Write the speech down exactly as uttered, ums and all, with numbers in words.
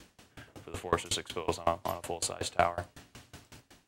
for the forces exposed on, on a full-size tower.